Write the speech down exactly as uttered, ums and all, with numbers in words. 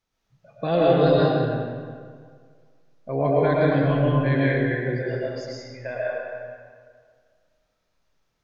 Followed Linda. I walked back to my home in Mayberry because I left the C C cab.